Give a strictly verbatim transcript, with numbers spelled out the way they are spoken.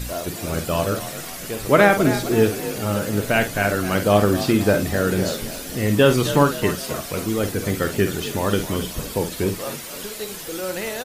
to my daughter. What happens if, uh, in the fact pattern, my daughter receives that inheritance and does the smart kid stuff? Like we like to think our kids are smart, as most folks do.